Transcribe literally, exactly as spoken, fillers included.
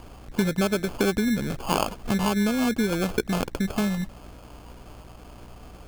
He had never disturbed him in the past, and had no idea what it might contain.